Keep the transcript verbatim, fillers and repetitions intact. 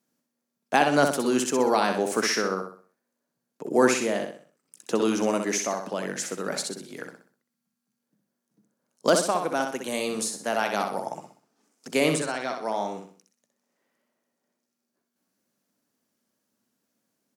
Bad enough to lose to a rival for sure, but worse yet, to lose one of your star players for the rest of the year. Let's talk about the games that I got wrong. The games that I got wrong.